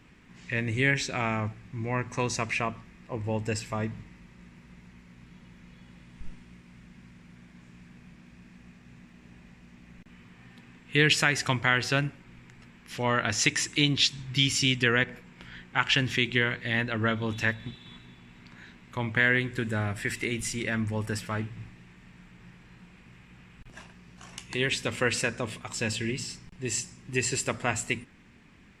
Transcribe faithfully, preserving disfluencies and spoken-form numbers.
And here's a more close-up shot of Voltes five. Here's size comparison for a six inch D C direct action figure and a Revoltech, comparing to the fifty-eight centimeter Voltes five. Here's the first set of accessories. This this is the plastic